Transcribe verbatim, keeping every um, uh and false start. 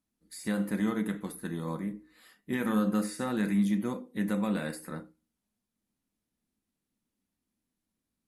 Sia anteriori che posteriori erano ad assale rigido ed a balestra.